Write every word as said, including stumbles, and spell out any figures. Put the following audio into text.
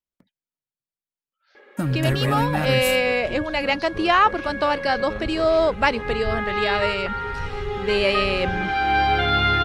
Que venimos eh, es una gran cantidad por cuanto abarca dos periodos, varios periodos en realidad de, de